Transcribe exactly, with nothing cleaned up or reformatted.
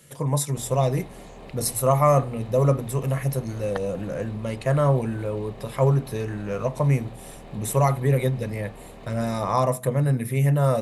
يدخل مصر بالسرعة دي. بس بصراحة إن الدولة بتزق ناحية ال- ال- الميكنة وال- والتحول الرقمي بسرعة كبيرة جدا يعني. أنا أعرف كمان إن في هنا